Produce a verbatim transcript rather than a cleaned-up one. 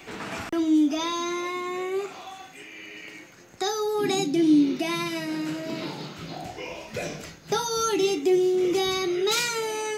दूंगा, तोड़ दूंगा, तोड़ दूंगा मैं।